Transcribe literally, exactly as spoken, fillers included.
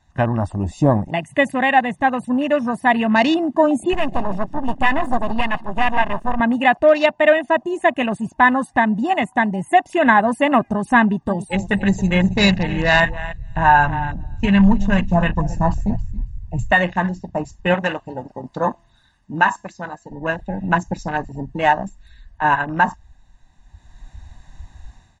buscar una solución. La ex tesorera de Estados Unidos, Rosario Marín, coincide en que los republicanos deberían apoyar la reforma migratoria, pero enfatiza que los hispanos también están decepcionados en otros ámbitos. Este presidente en realidad um, tiene mucho de qué avergonzarse. Está dejando este país peor de lo que lo encontró. Más personas en welfare, más personas desempleadas, uh, más